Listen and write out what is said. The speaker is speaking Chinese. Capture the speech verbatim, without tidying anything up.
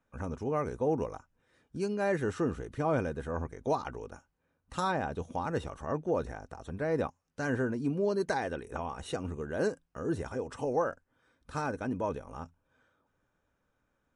上的竹竿给勾住了，应该是顺水飘下来的时候给挂住的。他呀就划着小船过去，打算摘掉，但是呢一摸那袋子里头啊像是个人，而且还有臭味儿，他就赶紧报警了。